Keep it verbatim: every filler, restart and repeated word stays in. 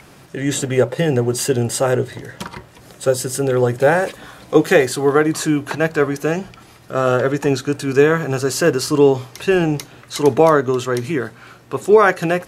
There used to be a pin that would sit inside of here. So that sits in there like that. Okay, so we're ready to connect everything. Uh, everything's good through there. And as I said, this little pin, this little bar goes right here. Before I connect